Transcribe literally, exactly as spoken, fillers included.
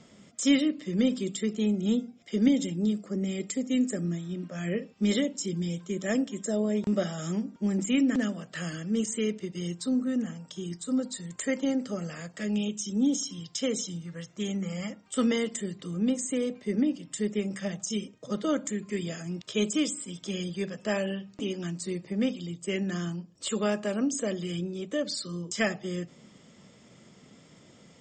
今日皮面给吹定呢，皮面人一可能吹定怎么一半，明日姐妹地当给早晚一半，我今那我他没些皮皮中国人给怎么做吹定拖拉，刚才今年是拆迁有点点呢，怎么吹到没些皮面给吹定科技，好多追究样科技世界有不大，电按做皮面给理解能，除了大人说连你的书差别。